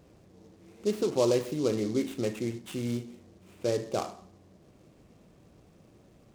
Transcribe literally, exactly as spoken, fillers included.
please look for Lessie when you reach MacRitchie Viaduct